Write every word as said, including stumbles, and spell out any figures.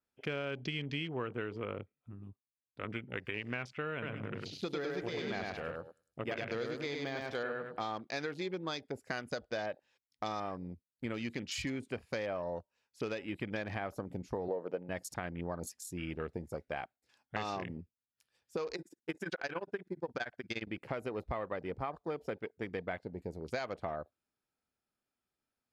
uh, D and D where there's a I don't know, dungeon, a game master, and right. there's so there is a game master. Okay. Yeah, there is a game master, um, and there's even like this concept that um, you know you can choose to fail so that you can then have some control over the next time you want to succeed or things like that. I see. Um, so it's it's. I don't think people backed the game because it was powered by the apocalypse. I think they backed it because it was Avatar.